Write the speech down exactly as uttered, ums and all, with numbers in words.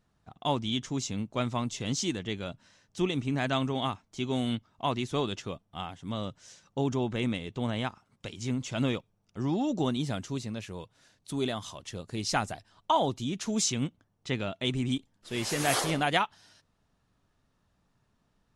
奥迪出行官方全系的这个租赁平台当中啊，提供奥迪所有的车啊，什么欧洲、北美、东南亚、北京全都有。如果你想出行的时候租一辆好车，可以下载奥迪出行这个 A P P。所以现在提醒大家，